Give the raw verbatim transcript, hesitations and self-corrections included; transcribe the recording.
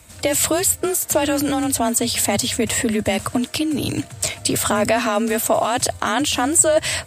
der frühestens zweitausendneunundzwanzig fertig wird für Lübeck und Geleen. Die Frage haben wir vor Ort Arndt Schanze